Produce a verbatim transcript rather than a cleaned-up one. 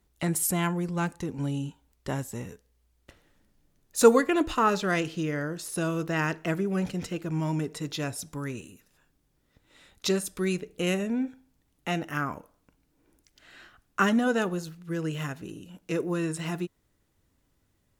and Sam reluctantly does it. So we're going to pause right here so that everyone can take a moment to just breathe. Just breathe in and out. I know that was really heavy. It was heavy.